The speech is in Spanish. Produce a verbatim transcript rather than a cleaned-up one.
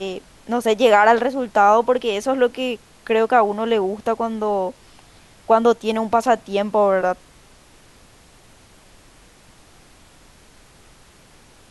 eh, no sé, llegar al resultado, porque eso es lo que creo que a uno le gusta cuando, cuando tiene un pasatiempo, ¿verdad?